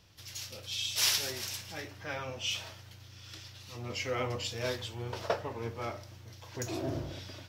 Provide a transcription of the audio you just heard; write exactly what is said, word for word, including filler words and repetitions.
Let's say eight pounds. I'm not sure how much the eggs were, probably about a quid.